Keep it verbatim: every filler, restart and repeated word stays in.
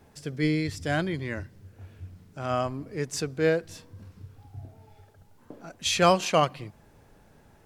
to be standing here. Um, it's a bit shell-shocking.